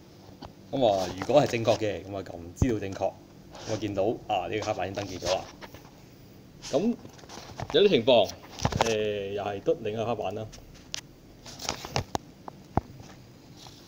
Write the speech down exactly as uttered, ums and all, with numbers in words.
咁啊，如果係正確嘅，咁啊撳資料正確，我見到啊呢個卡牌已經登記咗啦。咁有啲情況，誒、呃、又係得另一個卡板啦。